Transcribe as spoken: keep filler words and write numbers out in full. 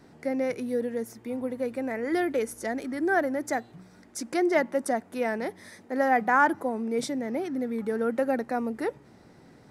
ചിക്കൻ്റെ ഈ ഒരു റെസിപ്പിയും കൂടി കഴിക്കാൻ നല്ലൊരു ടേസ്റ്റാണ്. ഇതെന്ന് പറയുന്നത് ച ചിക്കൻ ചേർത്ത ചക്കയാണ്. നല്ല അഡാർ കോമ്പിനേഷൻ തന്നെ. ഇതിന് വീഡിയോയിലോട്ട് കിടക്കാം നമുക്ക്.